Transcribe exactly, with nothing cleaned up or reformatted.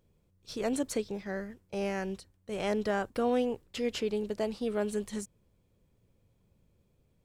he ends up taking her, and they end up going trick-or-treating, but then he runs into his